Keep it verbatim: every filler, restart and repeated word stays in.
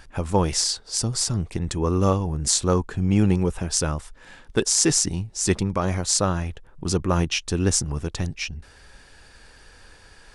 her voice so sunk into a low and slow communing with herself that Sissy, sitting by her side, was obliged to listen with attention.